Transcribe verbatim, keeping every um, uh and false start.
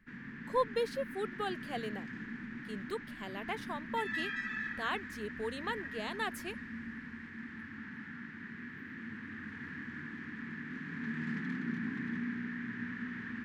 খুব বেশি ফুটবল খেলে না, কিন্তু খেলাটা সম্পর্কে তার যে পরিমাণ জ্ঞান আছে!